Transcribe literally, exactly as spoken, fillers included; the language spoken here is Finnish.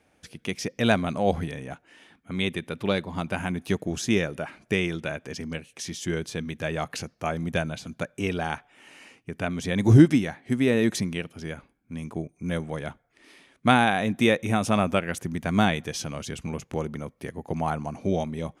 keksiä elämän ohje ja mä mietin, että tuleekohan tähän nyt joku sieltä teiltä, että esimerkiksi syöt sen mitä jaksat tai mitä näissä on, että elää ja tämmöisiä niin kuin hyviä, hyviä ja yksinkertaisia niin kuin neuvoja. Mä en tiedä ihan sanatarkasti, mitä mä itse sanoisin, jos mulla olisi puoli minuuttia koko maailman huomio.